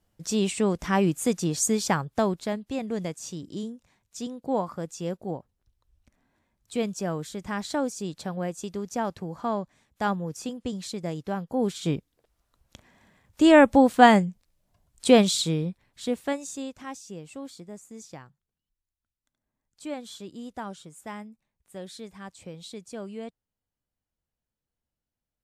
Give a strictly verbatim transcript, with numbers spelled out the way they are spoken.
记述他与自己思想斗争辩论的起因、经过和结果。卷九是他受洗成为基督教徒后到母亲病逝的一段故事。第二部分，卷十是分析他写书时的思想。卷十一到十三则是他诠释旧约